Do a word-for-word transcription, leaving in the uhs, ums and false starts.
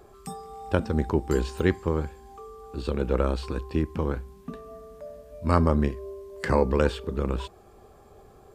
Tata mi kupuje stripove za nedorasle tipove. Mama mi kao blesku donosi.